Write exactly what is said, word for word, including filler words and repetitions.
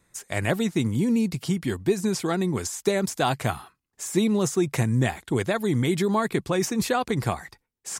and everything you need to keep your business running with Stamps dot com. Seamlessly connect with every major marketplace and shopping cart.